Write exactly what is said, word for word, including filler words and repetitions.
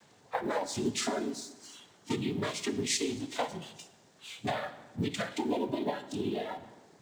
Also the truth that you must have received the covenant. Now, we talked a little bit about the, uh,